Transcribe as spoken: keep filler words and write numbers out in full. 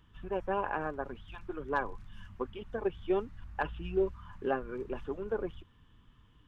ir acá a la región de los lagos, porque esta región ha sido la, la segunda región